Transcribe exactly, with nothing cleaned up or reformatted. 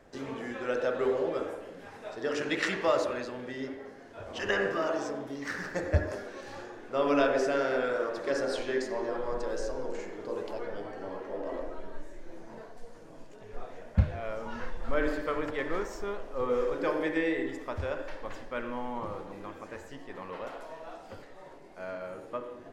Du, de la table ronde, c'est-à-dire que je n'écris pas sur les zombies. Je n'aime pas les zombies. Non voilà, mais c'est un, en tout cas c'est un sujet extraordinairement intéressant, donc je suis content d'être là quand même pour, pour en parler. Euh, moi je suis Fabrice Gagos, euh, auteur de B D et illustrateur, principalement euh, donc dans le fantastique et dans l'horreur. Euh, pas,